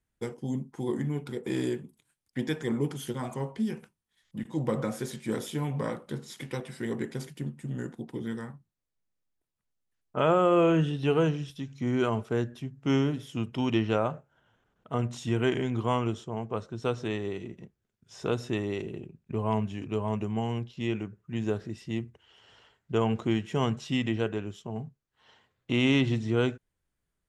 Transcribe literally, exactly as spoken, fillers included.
pour, une- pour une autre, et peut-être l'autre sera encore pire. Du coup, bah, dans cette situation, bah, qu'est-ce que toi tu feras bien? Qu'est-ce que tu, tu me proposeras? Euh, je dirais juste que, en fait, tu peux surtout déjà en tirer une grande leçon parce que ça, c'est, ça, c'est le rendu, le rendement qui est le plus accessible. Donc, euh, tu en tires déjà des leçons. Et je dirais